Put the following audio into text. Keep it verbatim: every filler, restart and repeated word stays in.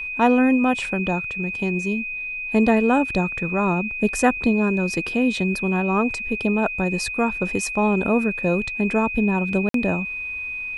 I learned much from Doctor Mackenzie, and I love Doctor Rob, excepting on those occasions when I long to pick him up by the scruff of his fawn overcoat and drop him out of the window.